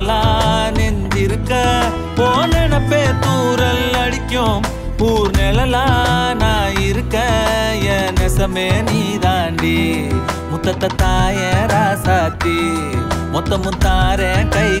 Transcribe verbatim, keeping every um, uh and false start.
நெஞ்சிருக்க போனப்பே தூரல் அடிக்கும் ஊர் நிழலா நான் இருக்க என் நெசமே நீ தாண்டி முத்தத்தை தாய ராசாத்தி மொத்த முத்தார கை